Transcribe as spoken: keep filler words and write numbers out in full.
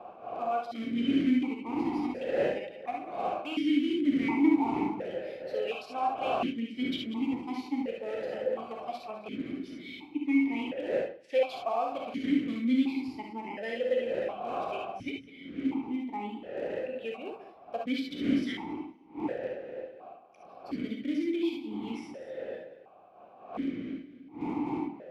So it's not like it will fetch only the first numbers or only the first forty numbers. It will try to fetch all the different combinations that are available in the common statement. It will try to give you the best result. So the representation is